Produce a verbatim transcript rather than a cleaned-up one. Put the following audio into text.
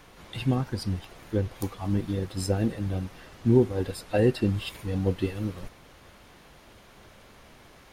Ich mag es nicht, wenn Programme ihr Design ändern, nur weil das alte nicht mehr modern wird.